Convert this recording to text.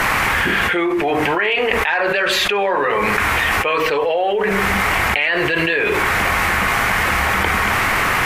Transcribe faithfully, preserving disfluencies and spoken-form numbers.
who will bring out of their storeroom both the old and the new.